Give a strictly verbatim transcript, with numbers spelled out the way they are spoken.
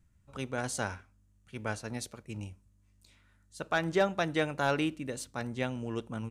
Peribahasa. Peribahasanya seperti ini. Sepanjang-panjang tali tidak sepanjang mulut manusia.